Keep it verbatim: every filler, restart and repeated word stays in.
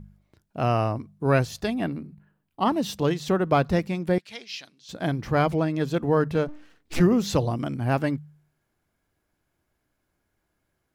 uh, resting and, honestly, sort of by taking vacations and traveling, as it were, to Jerusalem and having